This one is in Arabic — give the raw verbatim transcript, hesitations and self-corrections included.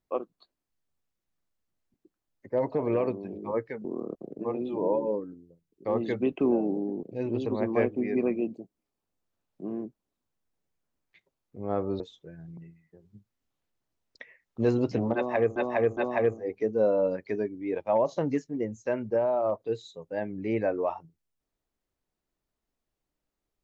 الأرض كوكب الأرض الكواكب برضو اه الكواكب ونسبته نسبة نسبة المياه فيها المية فيه كبيرة. كبيرة جدا. مم. ما بس يعني نسبة المياه في حاجة زي في حاجة زي في حاجة زي كده كده كبيرة. فهو أصلا جسم الإنسان ده قصة، فاهم؟ ليلة لوحده.